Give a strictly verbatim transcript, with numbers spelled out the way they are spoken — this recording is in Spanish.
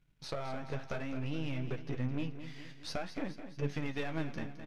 O sea, gastar en mí, invertir en mí. ¿Sabes qué? Definitivamente.